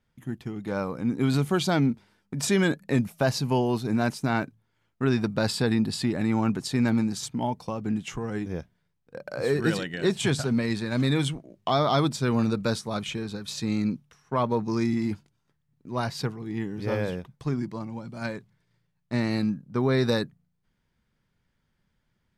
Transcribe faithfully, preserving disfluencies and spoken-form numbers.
week or two ago, and it was the first time we'd seen them in, in festivals, and that's not really the best setting to see anyone, but seeing them in this small club in Detroit, yeah, it's it, really it's, good. It's just amazing. I mean, it was I, I would say one of the best live shows I've seen probably last several years. Yeah, I was yeah. completely blown away by it, and the way that